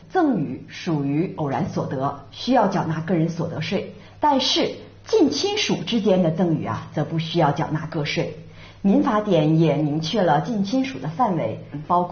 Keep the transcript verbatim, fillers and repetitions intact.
赠与属于偶然所得，需要缴纳个人所得税，但是近亲属之间的赠与啊，则不需要缴纳个税。民法典也明确了近亲属的范围，包括